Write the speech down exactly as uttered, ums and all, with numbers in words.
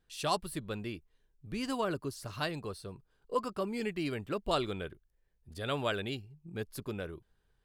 Shop సిబ్బంది బీదవాళ్లకు సహాయం కోసం ఒక కమ్యూనిటీ ఈవెంట్లో పాల్గొన్నారు, జనం వాళ్ళని మెచ్చుకున్నారు.